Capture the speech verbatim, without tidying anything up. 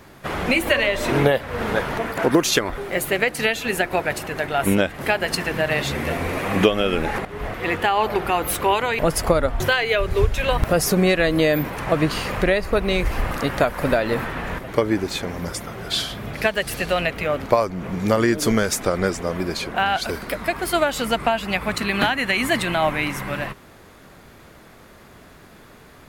Niste rešili? Ne, ne. Odlučit ćemo. Jeste već rešili za koga ćete da glasate? Ne. Kada ćete da rešite? Do nedelje. Je li ta odluka od skoro? Od skoro. Šta je odlučilo? Pa sumiranje ovih prethodnih i tako dalje. Pa vidjet ćemo, ne znam još. Kada ćete doneti odluku? Pa na licu mesta, ne znam, vidjet ćemo. A, kakva su vaša zapažanja? Hoće li mladi da izađu na ove izbore?